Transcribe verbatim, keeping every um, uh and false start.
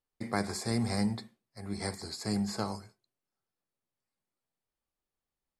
by the same hand and we have the same soul.